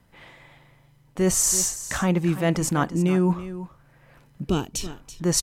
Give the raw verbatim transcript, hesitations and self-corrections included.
This kind of event is not new, but this